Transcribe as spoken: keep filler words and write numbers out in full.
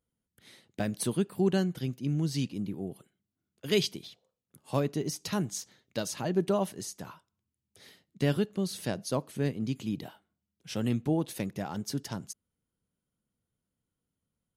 Beim Zurückrudern dringt ihm Musik in die Ohren. Richtig, heute ist Tanz, das halbe Dorf ist da. Der Rhythmus fährt Sokwe in die Glieder. Schon im Boot fängt er an zu tanzen.